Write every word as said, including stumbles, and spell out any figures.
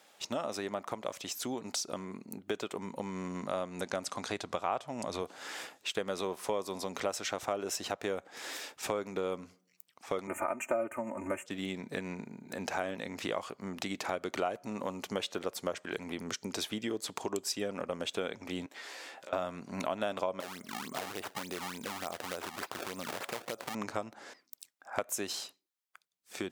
Ne? Also jemand kommt auf dich zu und ähm, bittet um, um ähm, eine ganz konkrete Beratung. Also ich stelle mir so vor, so, so ein klassischer Fall ist, ich habe hier folgende folgende Veranstaltung und möchte die in, in Teilen irgendwie auch digital begleiten und möchte da zum Beispiel irgendwie ein bestimmtes Video zu produzieren oder möchte irgendwie ähm, einen Online-Raum einrichten, in dem in irgendeiner Art und Weise Diskussion und Austausch stattfinden kann, hat sich für